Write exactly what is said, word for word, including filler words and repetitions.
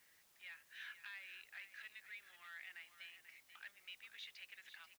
Yeah, I I couldn't agree more, and I think I mean, maybe we should take it as a compliment